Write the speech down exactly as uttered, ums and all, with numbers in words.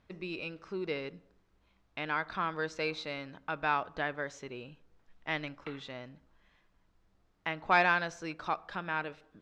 to be included in our conversation about diversity and inclusion, and quite honestly co- come out of